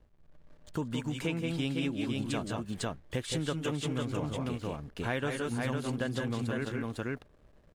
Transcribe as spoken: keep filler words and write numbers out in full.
또 미국 행기 비행기 오르기 전, 전 백신 접종 증명서와 함께 바이러스 음성 진단 증명서를